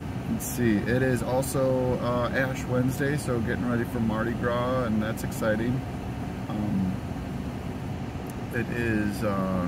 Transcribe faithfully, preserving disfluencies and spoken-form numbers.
Let's see, it is also uh, Ash Wednesday, so getting ready for Mardi Gras, and that's exciting. Um, it is uh,